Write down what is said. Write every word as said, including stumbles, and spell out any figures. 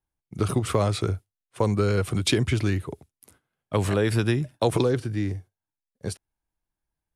de groepsfase van de, van de Champions League. Overleefde die? Overleefde die.